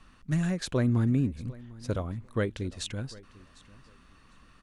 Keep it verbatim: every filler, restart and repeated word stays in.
"May I explain my meaning?" said I, greatly distressed.